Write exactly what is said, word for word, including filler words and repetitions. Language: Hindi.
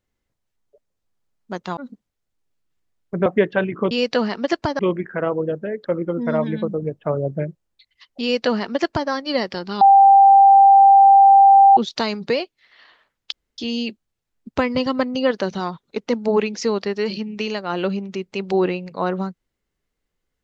बताओ। मतलब काफी अच्छा लिखो ये तो है, मतलब पता। तो भी खराब हो जाता है, कभी कभी हम्म खराब लिखो हम्म, तो भी अच्छा हो जाता है। ये तो है, मतलब पता नहीं रहता था उस टाइम पे कि पढ़ने का मन नहीं करता था, इतने बोरिंग से होते थे। हिंदी लगा लो, हिंदी इतनी बोरिंग, और वहाँ